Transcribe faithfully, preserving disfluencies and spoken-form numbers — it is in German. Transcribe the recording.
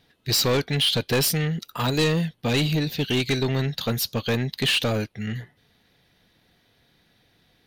Wir sollten stattdessen alle Beihilferegelungen transparent gestalten.